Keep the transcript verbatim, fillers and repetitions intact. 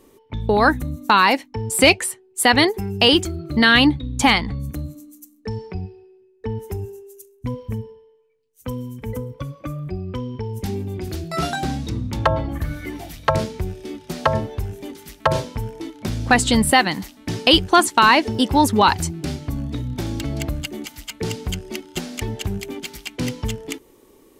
four, five, six, seven, eight, nine, ten. Question seven. eight plus five equals what?